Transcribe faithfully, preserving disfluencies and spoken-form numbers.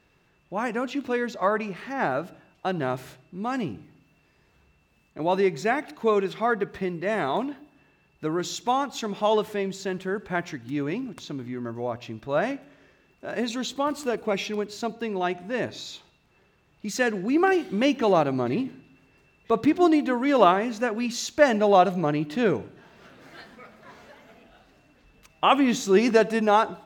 Why? Don't you players already have enough money? And while the exact quote is hard to pin down, the response from Hall of Fame center Patrick Ewing, which some of you remember watching play, uh, his response to that question went something like this. He said, we might make a lot of money, but people need to realize that we spend a lot of money too. Obviously, that did not